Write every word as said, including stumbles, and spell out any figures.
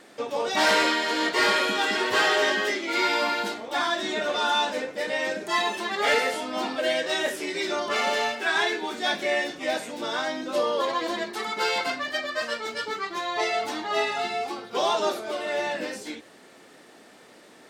Nadie lo va a detener. Es un hombre decidido, trae mucha gente a su mando. Todos con él.